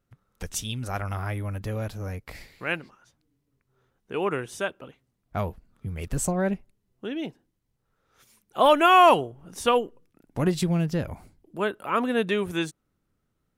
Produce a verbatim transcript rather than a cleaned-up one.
the teams. I don't know how you want to do it. Like randomize. The order is set, buddy. Oh, you made this already? What do you mean? Oh no! So what did you want to do? What I'm gonna do for this